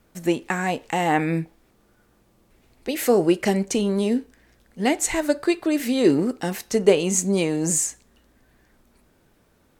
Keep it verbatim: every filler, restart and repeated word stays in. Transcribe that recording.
the I am. Before we continue, let's have a quick review of today's news.